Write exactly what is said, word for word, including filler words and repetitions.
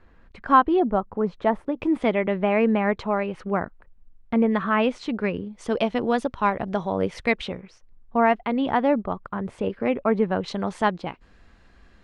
To copy a book was justly considered a very meritorious work, and in the highest degree so if it was a part of the Holy Scriptures, or of any other book on sacred or devotional subject.